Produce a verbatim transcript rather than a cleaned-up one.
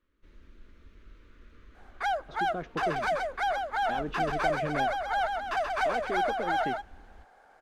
Stupnáš po koží. Já většinou říkám, že ne. Ale čo, je to pouci.